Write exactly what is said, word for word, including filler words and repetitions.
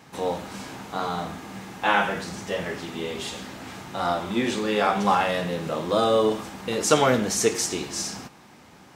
um, average and standard deviation. Um, usually I'm lying in the low, somewhere in the sixties.